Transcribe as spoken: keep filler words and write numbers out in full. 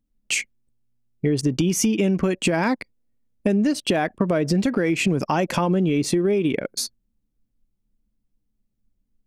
Here's the D C input jack, and this jack provides integration with iCommon Yaesu radios.